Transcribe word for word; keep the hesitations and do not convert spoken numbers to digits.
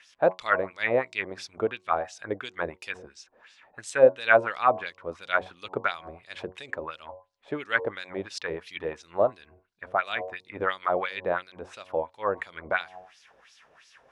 At parting, my aunt gave me some good advice and a good many kisses, and said that as her object was that I should look about me and should think a little, she would recommend me to stay a few days in London, if I liked it, either on my way down into Suffolk or in coming back.